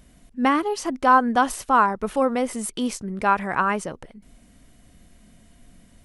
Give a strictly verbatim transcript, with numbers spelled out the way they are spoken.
Matters had gone thus far before Missus Eastman got her eyes open.